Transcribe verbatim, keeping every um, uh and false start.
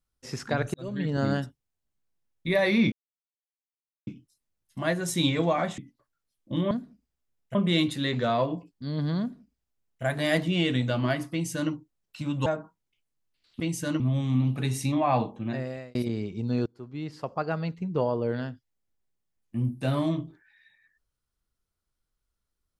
Esses caras que dominam, né? E aí, mas assim, eu acho um ambiente legal Uhum. para ganhar dinheiro, ainda mais pensando que o dólar tá pensando num, num precinho alto, né? É, e, e no YouTube só pagamento em dólar, né? Então,